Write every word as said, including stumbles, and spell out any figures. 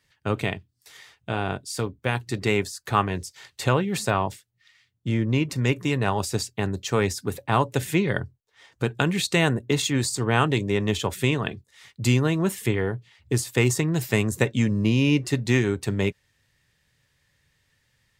Okay. Uh, so back to Dave's comments. Tell yourself you need to make the analysis and the choice without the fear, but understand the issues surrounding the initial feeling. Dealing with fear is facing the things that you need to do to make